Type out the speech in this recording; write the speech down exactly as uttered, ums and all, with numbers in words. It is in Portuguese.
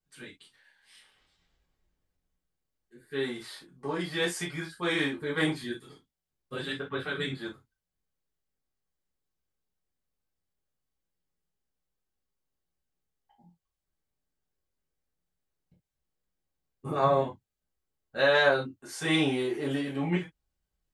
Drake fez dois dias seguidos, foi, foi vendido. Dois dias depois foi vendido. Não. É, sim, ele, ele humilhou.